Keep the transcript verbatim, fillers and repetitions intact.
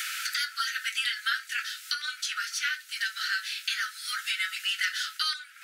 Usted puede repetir el mantra Om Shiva Shakti Namaha. El amor viene a mi vida. Om